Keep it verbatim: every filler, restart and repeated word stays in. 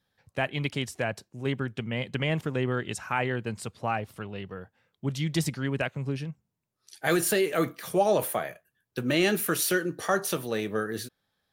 That indicates that labor demand demand for labor is higher than supply for labor. Would you disagree with that conclusion? I would say I would qualify it. Demand for certain parts of labor is